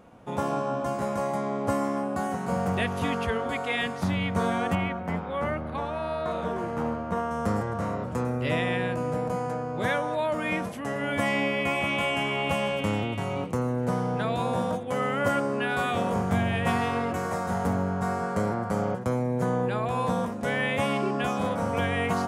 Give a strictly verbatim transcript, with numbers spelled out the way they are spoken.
That future we can't see, but if we work hard, then we're worry-free. No work, no pay. No pay, no place